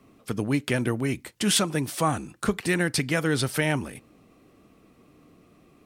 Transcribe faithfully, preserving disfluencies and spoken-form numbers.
for the weekend or week. Do something fun. Cook dinner together as a family.